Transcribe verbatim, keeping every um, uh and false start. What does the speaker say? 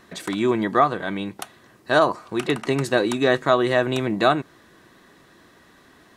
It's for you and your brother. I mean, hell, we did things that you guys probably haven't even done.